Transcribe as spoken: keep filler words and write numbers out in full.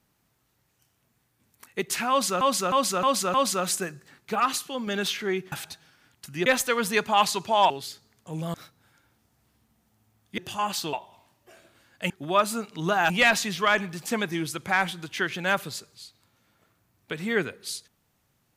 It tells us, tells us, tells us, tells us that gospel ministry left to the, yes, there was the Apostle Paul alone. The Apostle, and he wasn't left. Yes, he's writing to Timothy, who's the pastor of the church in Ephesus. But hear this.